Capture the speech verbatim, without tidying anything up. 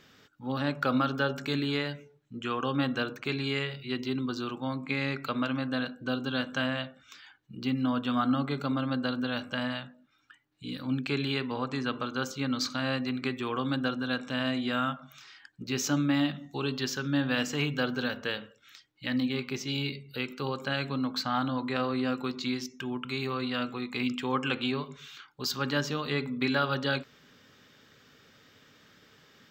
वो है कमर दर्द के लिए, जोड़ों में दर्द के लिए, या जिन बुज़ुर्गों के कमर में दर्द रहता है, जिन नौजवानों के कमर में दर्द रहता है, ये उनके लिए बहुत ही ज़बरदस्त ये नुस्खा है। जिनके जोड़ों में दर्द रहता है या जिस्म में, पूरे जिस्म में वैसे ही दर्द रहता है, यानी कि किसी एक तो होता है कोई नुकसान हो गया हो या कोई चीज़ टूट गई हो या कोई कहीं चोट लगी हो, उस वजह से हो, एक बिला वजह